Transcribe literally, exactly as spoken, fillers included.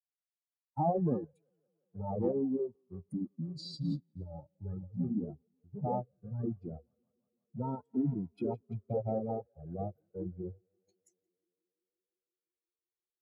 Ahmed na-arụ ọrụ nke isi na Nigeria gaa Niger na-enyocha mpaghara ala ọzọ.